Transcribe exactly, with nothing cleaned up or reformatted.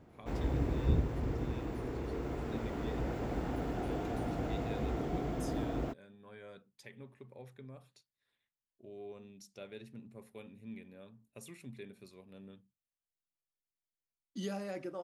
Partikel, die Energie produzieren, ein neuer Techno-Club aufgemacht. Und da werde ich mit ein paar Freunden hingehen, ja. Hast du schon Pläne fürs Wochenende? Ja, ja, genau.